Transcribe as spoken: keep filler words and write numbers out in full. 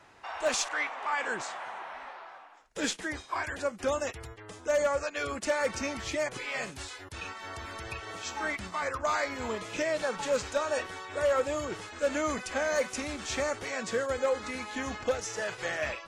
The Street Fighters! The Street Fighters have done it! They are the new tag team champions! Street Fighter Ryu and Ken have just done it! They are new, the new tag team champions here in O D Q Pacific!